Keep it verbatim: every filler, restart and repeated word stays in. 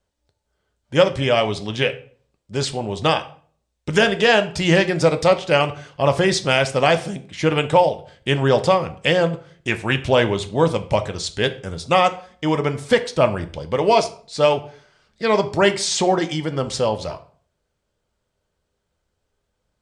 The other P I was legit. This one was not. But then again, T. Higgins had a touchdown on a face mask that I think should have been called in real time. And if replay was worth a bucket of spit, and it's not, it would have been fixed on replay. But it wasn't. So, you know, the breaks sort of even themselves out.